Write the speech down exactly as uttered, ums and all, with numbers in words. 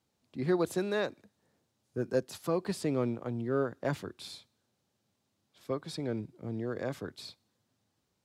Do you hear what's in that? that that's focusing on, on your efforts. Focusing on, on your efforts.